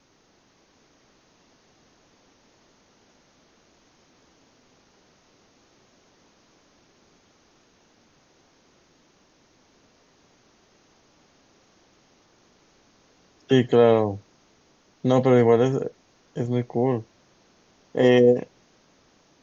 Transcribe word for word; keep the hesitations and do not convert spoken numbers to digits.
Sí, claro. No, pero igual es, es muy cool. Eh,